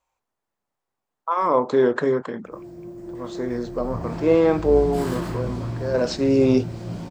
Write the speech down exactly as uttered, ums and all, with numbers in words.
Ah, ok, ok, ok, bro. Entonces vamos con tiempo, nos podemos quedar así